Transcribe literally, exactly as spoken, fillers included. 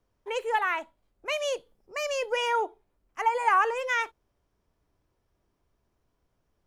นี่คืออะไรไม่มีไม่มีวิวอะไรเลยเหรอหรือยังไง